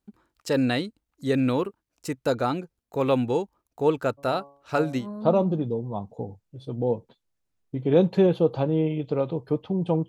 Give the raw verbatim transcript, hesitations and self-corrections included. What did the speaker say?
Chennai, Ennore, Chittagong, Colombo, Kolkata, ಹಲ್ದಿ. 사람들이 너무 많고 그래서 뭐 이렇게 렌트해서 다니더라도 교통 정